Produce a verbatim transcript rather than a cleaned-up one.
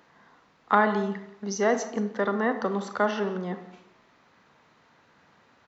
ali взять интернета ну скажи мне